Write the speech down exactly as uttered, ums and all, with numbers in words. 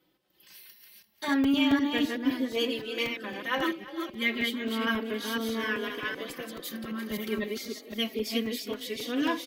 A mí era el personaje de Eddie me encantaba, ya que es una persona a la que le cuesta mucho tomar decisiones por sí sola.